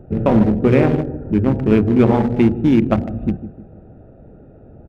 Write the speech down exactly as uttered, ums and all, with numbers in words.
Une forme de colère, de gens qui auraient voulu rentrer ici et participer.